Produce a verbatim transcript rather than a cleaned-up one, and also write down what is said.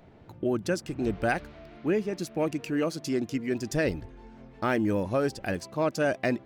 or just kicking it back, we're here to spark your curiosity and keep you entertained. I'm your host, Alex Carter, and